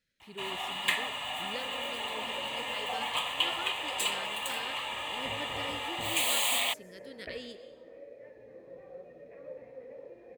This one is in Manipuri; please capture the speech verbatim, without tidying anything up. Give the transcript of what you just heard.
ꯐꯤꯔꯣꯜꯁꯤꯡ ꯑꯗꯨ ꯂꯪꯅ ꯉꯧꯍꯟꯕꯅꯤ ꯍꯥꯏꯕ ꯅꯍꯥꯛꯀꯤ ꯑꯦꯂꯥꯟꯒ ꯑꯦꯗꯚꯔꯇꯥꯏꯖꯤꯡꯒꯤ ꯋꯥꯐꯝꯁꯤꯡ ꯑꯗꯨꯅ ꯑꯩ